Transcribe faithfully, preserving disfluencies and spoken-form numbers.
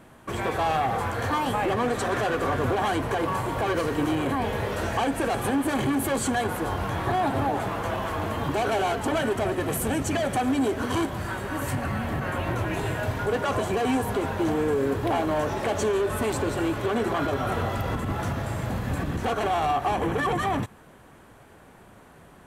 とか、はい、山口ホタルとかとご飯一回行かれた時に、はい、あいつら全然変装しないんですよ。だから都内で食べててすれ違うたんびに俺とあと比嘉祐介っていうあのイカチ選手と一緒によにんでご飯食べたんですけど、だからあ俺も